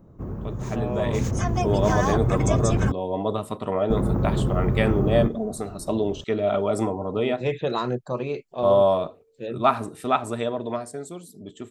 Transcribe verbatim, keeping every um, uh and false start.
تقعد تحلل بقى ايه، هو 삼백 미터 غمض عينه 앞 كام مرة، طب لو غمضها فترة معينة وما فتحش معنى كده انه نام، او مثلا حصل له مشكلة او ازمة مرضية. غفل عن الطريق، اه. اه. فهمت. لحظة في لحظة هي برضو معاها سنسورز بتشوف